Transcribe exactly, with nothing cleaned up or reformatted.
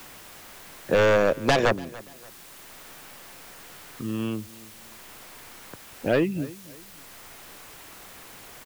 آه نغم. امم اي